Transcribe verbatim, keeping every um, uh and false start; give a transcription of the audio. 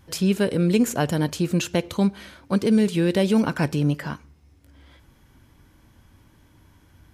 im linksalternativen Spektrum und im Milieu der Jungakademiker.